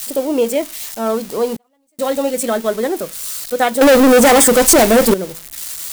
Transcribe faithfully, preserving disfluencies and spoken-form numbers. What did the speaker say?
তবু মেজে ওই ওই জল জমে গেছিলো অল্প অল্প, জানো তো তো তার জন্য এগুলো মেজে আবার শুকাচ্ছি, একবারে তুলে নেবো।